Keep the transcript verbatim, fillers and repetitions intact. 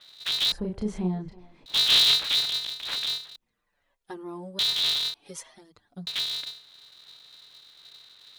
waved his hand. Unroll his head.